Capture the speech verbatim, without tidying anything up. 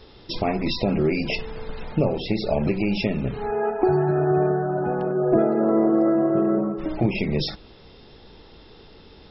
Scientist underage knows his obligation. Pushing his